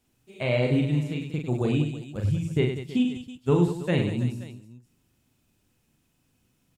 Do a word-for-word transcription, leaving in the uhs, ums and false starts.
add, he didn't say take away, but he said keep those things